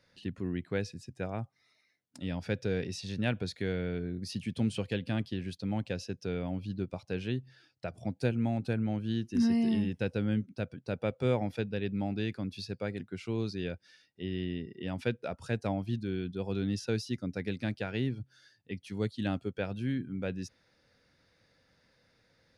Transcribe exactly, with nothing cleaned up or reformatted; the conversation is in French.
les pull requests, et cetera. Et en fait, euh, et c'est génial parce que si tu tombes sur quelqu'un qui est justement qui a cette euh, envie de partager, t'apprends tellement, tellement vite et c'est- Ouais. et t'as t'as même t'as, t'as pas peur en fait d'aller demander quand tu sais pas quelque chose et euh, et, et en fait après t'as envie de, de redonner ça aussi quand t'as quelqu'un qui arrive et que tu vois qu'il est un peu perdu, bah des